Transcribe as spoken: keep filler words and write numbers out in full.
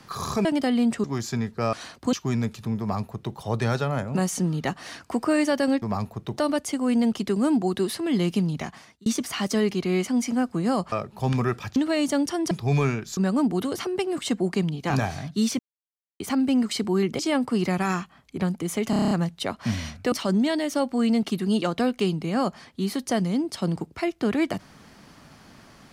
큰 땅에 달린 조고 있으니까 보시고 있는 기둥도 많고 또 거대하잖아요. 맞습니다. 국회의사당을 많고 또 떠받치고 있는 기둥은 모두 스물네 개입니다. 이십사 절기를 상징하고요. 아, 건물을 받친 회의장 천장 도물 수명은 모두 삼백육십오 개입니다. 네. 이십 삼백육십오 일 떼지 않고 일하라 이런 뜻을 담았죠. 음. 또 전면에서 보이는 기둥이 여덟 개인데요. 이 숫자는 전국 팔도를 나타냅니다.